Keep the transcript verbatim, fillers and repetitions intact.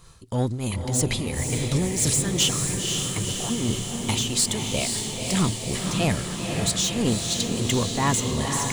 The old man disappeared in the blaze of sunshine, and the queen, as she stood there, dumb with terror, was changed into a basilisk.